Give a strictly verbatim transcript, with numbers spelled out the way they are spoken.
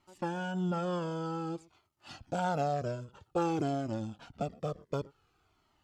Fan love. Ba-da-da, ba-da-da, ba-ba-ba.